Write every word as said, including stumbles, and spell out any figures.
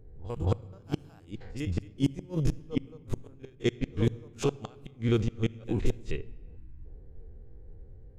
ইতিমধ্যে একটি বিরোধী হয়ে উঠেছে।